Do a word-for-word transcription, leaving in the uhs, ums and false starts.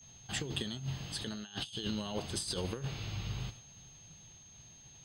natural guinea. It's going to match in well with the silver.